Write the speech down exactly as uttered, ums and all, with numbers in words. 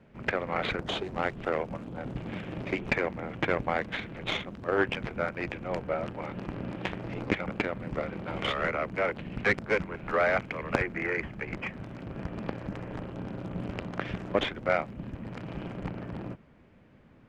Tell him I said, see Mike Feldman, and he can tell me, tell Mike if it's something urgent that I need to know about, well, he can come and tell me about it now. All right, I've got a Dick Goodwin draft on an A B A speech. What's it about?